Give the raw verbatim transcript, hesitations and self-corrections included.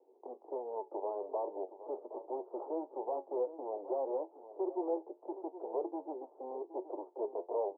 причини от това ембарго. Същото поискаха и Словакия и Унгария с аргумента, че са твърде зависими от руския петрол.